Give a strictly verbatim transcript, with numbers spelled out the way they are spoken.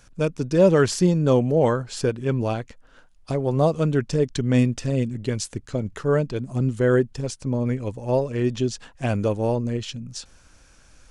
"That the dead are seen no more," said Imlac, "I will not undertake to maintain against the concurrent and unvaried testimony of all ages and of all nations."